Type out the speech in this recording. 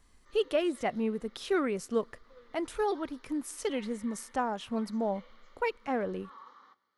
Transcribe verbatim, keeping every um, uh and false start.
He gazed at me with a curious look, and twirled what he considered his moustache once more, quite airily.